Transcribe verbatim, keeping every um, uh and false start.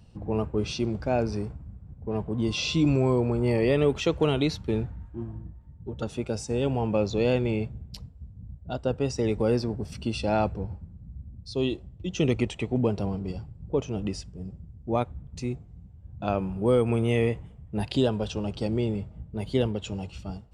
kuna kuheshimu kazi, kuna kujiheshimu wewe mwenyewe. Yaani ukishakuwa na discipline mm. utafika sehemu ambazo yani hata pesa ilikuwa haiwezi kukufikisha hapo. So hicho ndio kitu kikubwa nitamwambia. Kuwa tuna discipline. Wakati um, wewe mwenyewe na kile ambacho unakiamini na kile ambacho unakifanya.